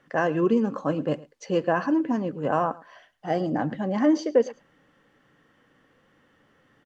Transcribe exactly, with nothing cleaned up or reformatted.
그러니까 요리는 거의 매, 제가 하는 편이고요. 다행히 남편이 한식을 잘